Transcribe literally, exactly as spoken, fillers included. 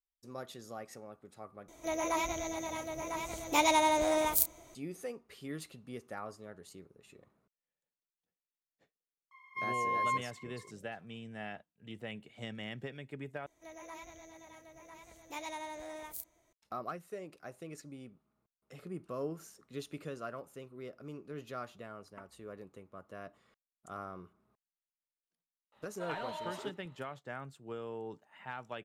as much as like someone like we're talking about. Do you think Pierce could be a thousand yard receiver this year? That's well, it, let me ask you this: does that mean that do you think him and Pittman could be a thousand? Um, I think I think it's gonna be it could be both. Just because I don't think we. I mean, there's Josh Downs now too. I didn't think about that. Um, that's another I question. I personally think Josh Downs will have like